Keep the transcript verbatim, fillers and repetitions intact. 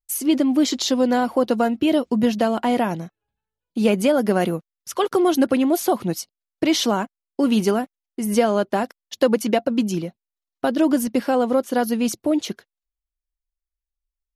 с видом вышедшего на охоту вампира убеждала Айрана. «Я дело говорю. Сколько можно по нему сохнуть? Пришла, увидела, сделала так, чтобы тебя победили». Подруга запихала в рот сразу весь пончик